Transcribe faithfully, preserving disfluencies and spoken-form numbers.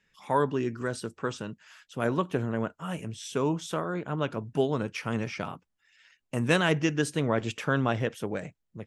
horribly aggressive person. So I looked at her and I went, I am so sorry. I'm like a bull in a china shop. And then I did this thing where I just turned my hips away. Like,